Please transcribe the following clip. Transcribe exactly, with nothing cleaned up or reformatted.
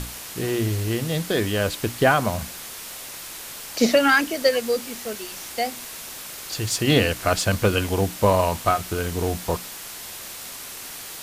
E niente, vi aspettiamo. Ci sono anche delle voci soliste. Sì, sì, e fa sempre del gruppo, parte del gruppo.